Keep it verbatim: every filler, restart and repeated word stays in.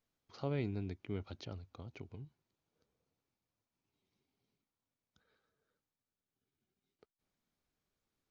사회에 있는 느낌을 받지 않을까, 조금?